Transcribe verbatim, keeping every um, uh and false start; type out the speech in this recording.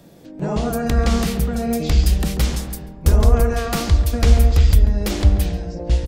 No one else breaks.